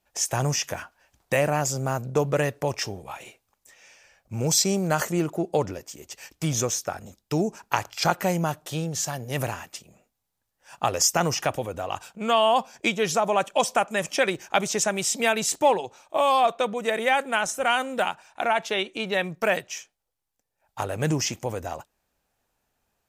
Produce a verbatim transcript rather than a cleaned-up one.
Stanuška, teraz ma dobre počúvaj. Musím na chvíľku odletieť. Ty zostaň tu a čakaj ma, kým sa nevrátim. Ale Stanuška povedala, no, ideš zavolať ostatné včely, aby ste sa mi smiali spolu. Ó, to bude riadna sranda, radšej idem preč. Ale Medúšik povedal,